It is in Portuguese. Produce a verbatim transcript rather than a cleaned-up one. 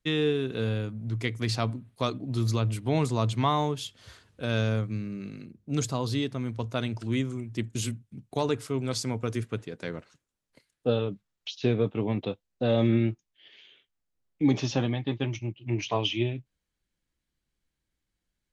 eh, do que é que deixava, qual- dos lados bons, dos lados maus. Ahm, nostalgia também pode estar incluído. Tipo, ju- qual é que foi o melhor sistema operativo para ti até agora? Uh, percebo a pergunta. Um, muito sinceramente, em termos de no- nostalgia,